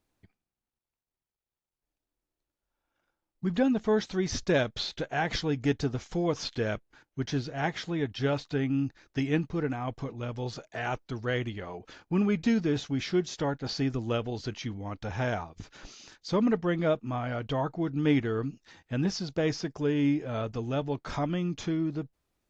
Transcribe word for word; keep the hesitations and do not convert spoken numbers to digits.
We've done the first three steps to actually get to the fourth step, which is actually adjusting the input and output levels at the radio. When we do this, we should start to see the levels that you want to have. So I'm going to bring up my uh, Darkwood meter, and this is basically uh, the level coming to the